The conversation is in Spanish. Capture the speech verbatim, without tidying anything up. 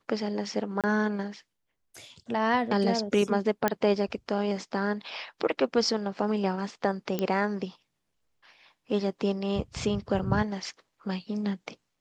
pues a las hermanas, Claro, a las claro, primas sí. de parte de ella que todavía están, porque pues es una familia bastante grande. Ella tiene cinco hermanas, imagínate.